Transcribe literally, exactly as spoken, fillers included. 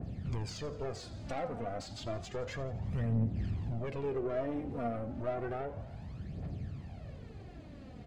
The surplus fiberglass, it's not structural, and whittle it away, uh, route it out.